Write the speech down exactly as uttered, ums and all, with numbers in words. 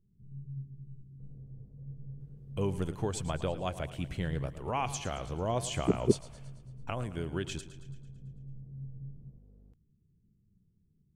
over the course of my adult life, I keep hearing about the Rothschilds, the Rothschilds. I don't think the richest